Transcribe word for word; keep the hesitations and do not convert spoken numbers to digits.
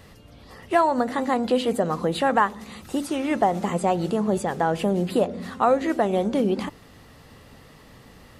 让我们看看这是怎么回事吧。提起日本，大家一定会想到生鱼片，而日本人对于它